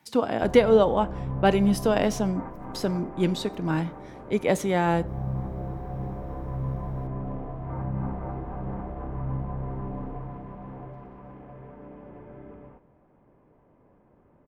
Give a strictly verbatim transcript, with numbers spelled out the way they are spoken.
historie, og derudover var det en historie, som, som hjemsøgte mig. Ikke? Altså, jeg...